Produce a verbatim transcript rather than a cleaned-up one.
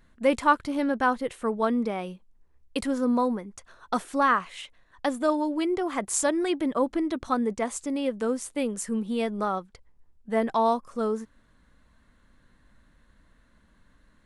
They talked to him about it for one day. It was a moment, a flash, as though a window had suddenly been opened upon the destiny of those things whom he had loved. Then all closed.